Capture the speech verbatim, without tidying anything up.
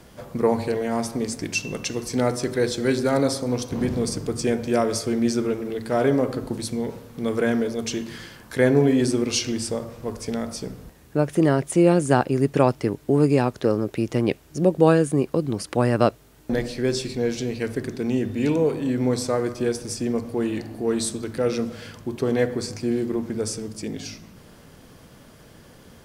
bronhijalne astme i slično. Znači, vakcinacija kreće već danas, ono što je bitno da se pacijenti jave svojim izabranim lekarima kako bismo na vreme, znači, krenuli i završili sa vakcinacijom. Vakcinacija za ili protiv uvek je aktuelno pitanje zbog bojazni od nuspojava. Nekih većih neželjenih efekata nije bilo i moj savjet jeste svima koji, koji su, da kažem, u toj nekoj osetljivijoj grupi da se vakcinišu.